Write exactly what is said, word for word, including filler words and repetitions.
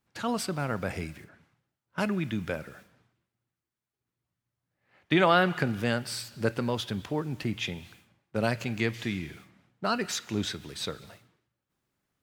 Tell us about our behavior. How do we do better? Do you know, I'm convinced that the most important teaching that I can give to you, not exclusively certainly,